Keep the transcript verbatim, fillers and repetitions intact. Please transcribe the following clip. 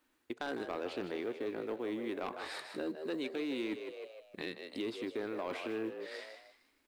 没办法的是每个学生都会遇到。那那你可以，呃，也许跟老师